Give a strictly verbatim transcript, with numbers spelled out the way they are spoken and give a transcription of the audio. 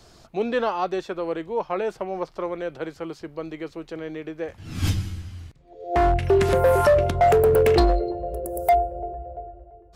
ಮುಂದಿನ ಆದೇಶದವರೆಗೂ ಹಳೆ ಸಮವಸ್ತ್ರವನ್ನೇ ಧರಿಸಲು ಸಿಬ್ಬಂದಿಗೆ ಸೂಚನೆ ನೀಡಿದೆ.